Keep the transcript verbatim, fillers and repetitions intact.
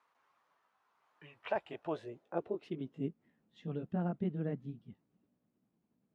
Une plaque est posée à proximité sur le parapet de la digue.